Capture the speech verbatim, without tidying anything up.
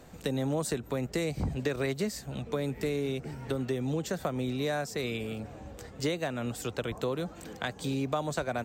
Tenemos el Puente de Reyes, un puente donde muchas familias eh, llegan a nuestro territorio. Aquí vamos a garantizar